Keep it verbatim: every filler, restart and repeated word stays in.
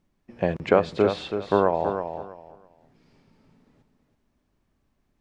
and justice for all.